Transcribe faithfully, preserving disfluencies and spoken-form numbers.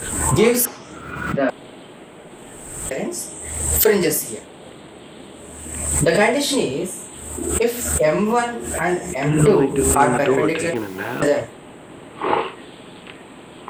gives the fringes here. The condition is if M one and M two are perpendicular,